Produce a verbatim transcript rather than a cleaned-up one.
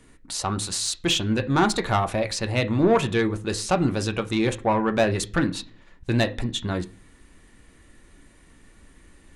some suspicion that Master Carfax had had more to do with this sudden visit of the erstwhile rebellious prince than that pinched-nosed